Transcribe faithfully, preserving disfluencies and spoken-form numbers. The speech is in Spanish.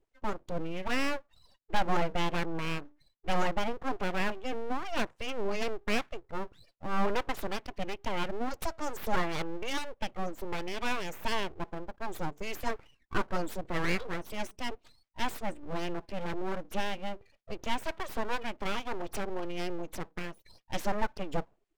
oportunidad de volver a amar, de volver a encontrar a alguien muy afín, muy empático, o una persona que tiene que ver mucho con su ambiente, con su manera de ser, de pronto con su oficio o con su trabajo. Así es que eso es bueno, que el amor llegue y que a esa persona le traiga mucha armonía y mucha paz. Eso es lo que yo